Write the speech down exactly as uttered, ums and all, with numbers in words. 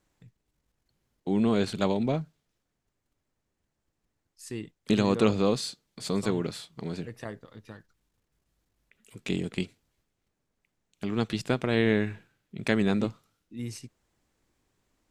Uno es la bomba Sí, y los y otros los dos son son... seguros, vamos a decir. Exacto, exacto. Ok, ok. ¿Alguna pista para ir Y, encaminando? y si